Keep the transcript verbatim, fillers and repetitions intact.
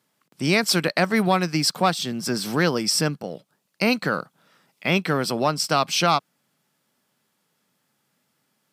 The answer to every one of these questions is really simple. Anchor. Anchor is a one-stop shop